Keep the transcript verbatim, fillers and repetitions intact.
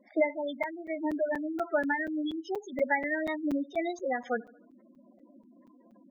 Los habitantes de Santo Domingo formaron milicias y prepararon las municiones y la fuerza.